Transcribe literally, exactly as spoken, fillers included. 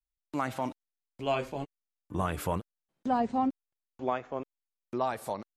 Life on. Life on. Life on. Life on. Life on. Life on.